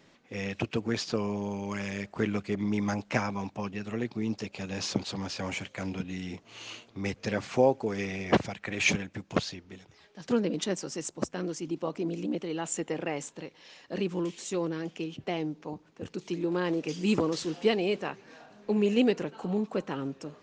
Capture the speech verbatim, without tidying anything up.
E tutto questo è quello che mi mancava un po' dietro le quinte e che adesso insomma stiamo cercando di mettere a fuoco e far crescere il più possibile. D'altronde Vincenzo, se spostandosi di pochi millimetri l'asse terrestre rivoluziona anche il tempo per tutti gli umani che vivono sul pianeta, un millimetro è comunque tanto.